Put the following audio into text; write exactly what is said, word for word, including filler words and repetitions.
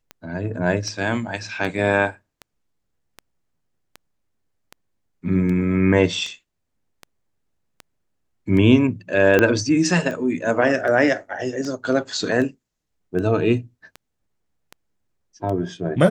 عايز عايز فاهم، عايز حاجة. مم، ماشي. مين؟ آه لا بس دي دي سهلة قوي. أنا عايز أنا عايز عايز عايز أفكرك في سؤال اللي هو إيه، صعب شوية.